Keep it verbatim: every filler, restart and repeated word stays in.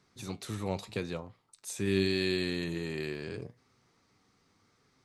Ils ont toujours un truc à dire. C'est...